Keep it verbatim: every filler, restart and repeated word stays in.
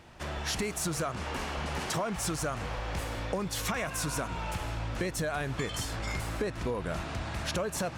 Steht zusammen, träumt zusammen und feiert zusammen. Bitte ein Bit. Bitburger. Stolzer